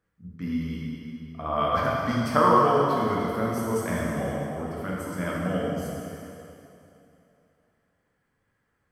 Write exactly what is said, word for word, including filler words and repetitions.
be uh, be terrible to the defenseless animal or defenseless animals,